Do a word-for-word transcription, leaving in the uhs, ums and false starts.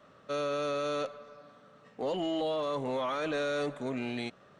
والله على كل